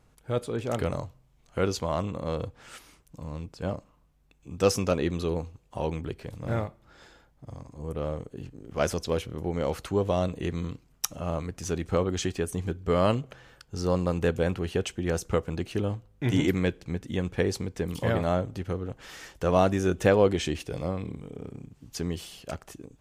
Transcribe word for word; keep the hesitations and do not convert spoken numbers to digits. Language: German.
Hört es euch an. Genau. Hört es mal an. Äh, und ja, das sind dann eben so Augenblicke. Ne? Ja. Oder ich weiß auch zum Beispiel, wo wir auf Tour waren, eben äh, mit dieser Deep Purple-Geschichte, jetzt nicht mit Burn, sondern der Band, wo ich jetzt spiele, die heißt Perpendicular, mhm. die eben mit, mit Ian Pace, mit dem Original ja. Deep Purple, da war diese Terrorgeschichte, ne? ziemlich aktiv,